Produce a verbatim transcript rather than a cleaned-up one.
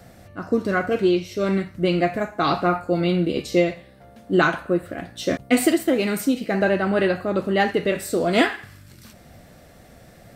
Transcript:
la cultural appropriation venga trattata come invece l'arco e frecce. Essere streghe non significa andare d'amore d'accordo con le altre persone,